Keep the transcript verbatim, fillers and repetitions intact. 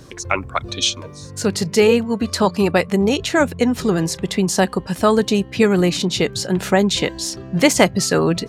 and practitioners. So today we'll be talking about the nature of influence between psychopathology, peer relationships and friendships. This episode